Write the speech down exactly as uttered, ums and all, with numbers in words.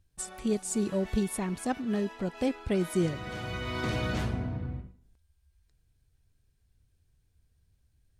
ធាតុ ซี โอ พี สามสิบ នៅប្រទេសប្រេស៊ីល